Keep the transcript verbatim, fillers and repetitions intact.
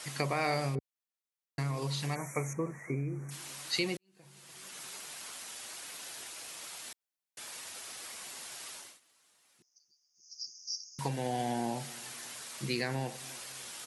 capaz una o dos semanas para el sur, sí. Sí, me tinca. Como, digamos,